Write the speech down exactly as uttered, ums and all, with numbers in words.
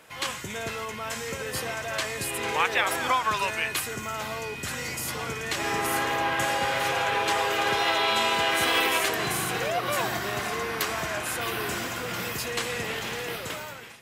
Watch out, scoot over a little bit.